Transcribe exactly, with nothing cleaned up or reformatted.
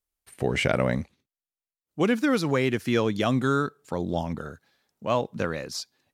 foreshadowing. What if there was a way to feel younger for longer? Well, there is.